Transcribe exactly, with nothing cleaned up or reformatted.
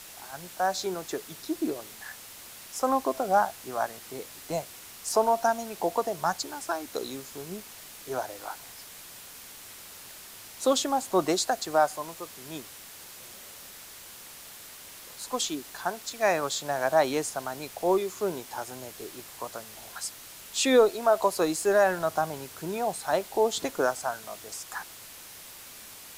あんたし命を生きるようになる。そのことが言われていて、そのためにここで待ちなさいというふうに言われるわけです。そうしますと弟子たちはその時に少し勘違いをしながらイエス様にこういうふうに尋ねていくことになります。主よ、今こそイスラエルのために国を再興してくださるのですか。